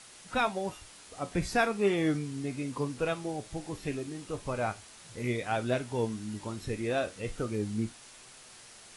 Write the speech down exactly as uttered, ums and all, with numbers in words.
buscamos, a pesar de, de que encontramos pocos elementos para eh, hablar con, con seriedad, esto que mi